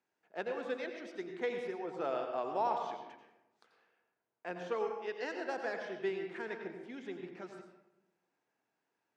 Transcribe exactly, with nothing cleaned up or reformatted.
And it was an interesting case. It was a, a lawsuit. And so it ended up actually being kind of confusing because